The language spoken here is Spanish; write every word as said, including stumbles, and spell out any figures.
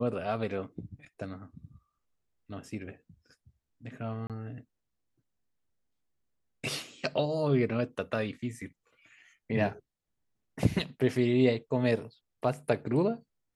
Otra, ah, pero esta no, no sirve. Déjame. Oh, que no, esta está difícil. Mira, ¿preferirías comer pasta cruda